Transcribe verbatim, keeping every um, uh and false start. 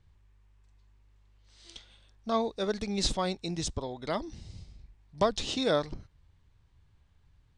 Now everything is fine in this program, but here